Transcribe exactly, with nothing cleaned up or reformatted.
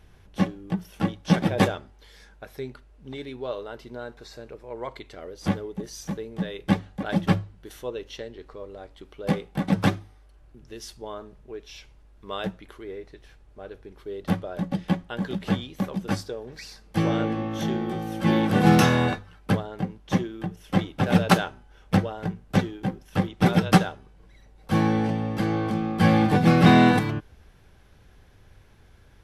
two, three, chakadam. I think nearly well, ninety-nine percent of all rock guitarists know this thing. They like to, before they change a chord, like to play this one, which might be created, might have been created by Uncle Keith of the Stones. One, two, three, one, two, three, da da da. One, two, three, da da da.